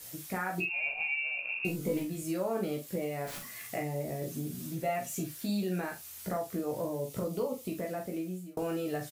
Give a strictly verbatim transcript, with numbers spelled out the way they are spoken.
capi in televisione per eh, diversi film proprio oh, prodotti per la televisione. La